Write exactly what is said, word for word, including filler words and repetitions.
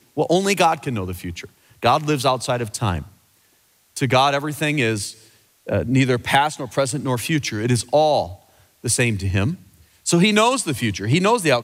Well, only God can know the future. God lives outside of time. To God, everything is uh, neither past nor present nor future. It is all the same to him. So he knows the future. He knows the outcome.